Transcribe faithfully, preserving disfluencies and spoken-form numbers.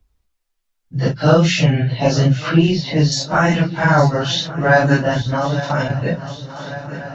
The potion has increased his spider powers rather than nullifying them.